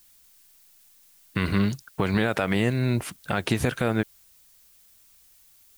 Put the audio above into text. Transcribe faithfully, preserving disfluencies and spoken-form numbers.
Ujú. Pues mira, también f- aquí cerca donde